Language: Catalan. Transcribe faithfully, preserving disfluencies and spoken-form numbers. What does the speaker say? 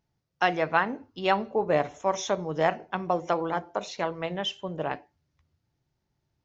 A llevant hi ha un cobert força modern amb el teulat parcialment esfondrat.